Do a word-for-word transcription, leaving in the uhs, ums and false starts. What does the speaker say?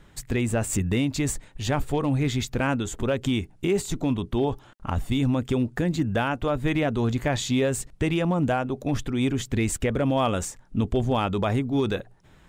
Os três acidentes já foram registrados por aqui. Este condutor afirma que um candidato a vereador de Caxias teria mandado construir os três quebra-molas no povoado Barriguda.